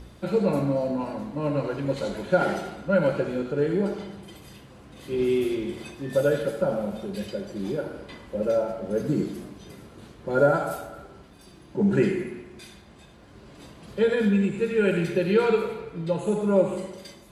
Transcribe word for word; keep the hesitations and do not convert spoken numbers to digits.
Nosotros no, no, no, no nos venimos a quejar, no hemos tenido tregua y, y para eso estamos en esta actividad, para rendir, para cumplir. En el Ministerio del Interior nosotros